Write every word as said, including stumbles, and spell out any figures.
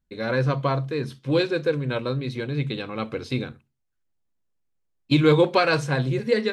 llegar a esa parte después de terminar las misiones y que ya no la persigan. Y luego para salir de allá